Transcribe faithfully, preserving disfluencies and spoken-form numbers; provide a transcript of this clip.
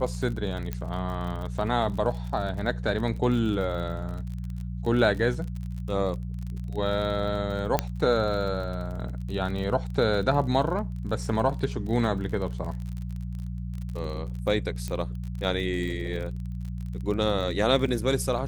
راس صدر يعني ف... فانا بروح هناك تقريبا كل كل اجازه. اه ورحت يعني رحت دهب مره، بس ما رحتش الجونه قبل كده بصراحه. آه، فايتك الصراحه يعني. الجونه يعني انا بالنسبه لي الصراحه